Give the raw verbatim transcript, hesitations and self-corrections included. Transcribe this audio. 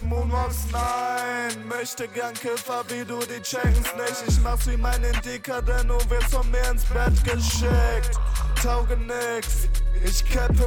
Moonwalks, nein, möchte gern Kiffer, wie du, die checken's nicht. Ich mach's wie mein Indika, denn du wirst von mir ins Bett geschickt. Tauge nix, ich cappe